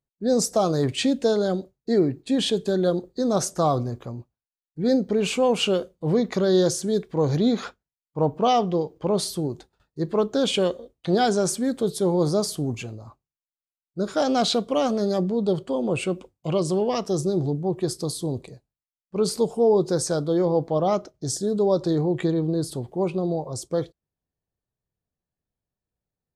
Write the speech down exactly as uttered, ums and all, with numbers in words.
Він стане і вчителем, і утішителем, і наставником. Він, прийшовши, викриє світ про гріх, про правду, про суд і про те, що князя світу цього засуджено. Нехай наше прагнення буде в тому, щоб розвивати з ним глибокі стосунки, прислуховуватися до його порад і слідувати його керівництву в кожному аспекті